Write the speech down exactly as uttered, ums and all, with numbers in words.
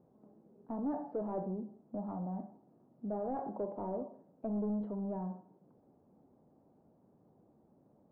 Ahmad Suhadi Muhammad, Bharat Gopal, and Lim Chong Yah.